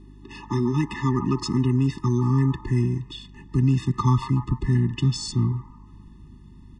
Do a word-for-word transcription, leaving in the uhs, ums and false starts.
I like how it looks underneath a lined page, beneath a coffee prepared just so.